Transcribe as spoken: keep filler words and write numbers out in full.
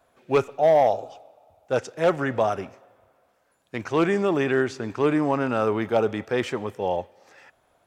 with all. That's everybody, including the leaders, including one another. We've got to be patient with all.